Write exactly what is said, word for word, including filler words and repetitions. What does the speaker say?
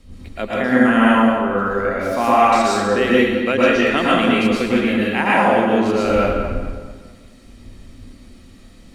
a Paramount or a Fox or a big budget company was putting in an ad. It was a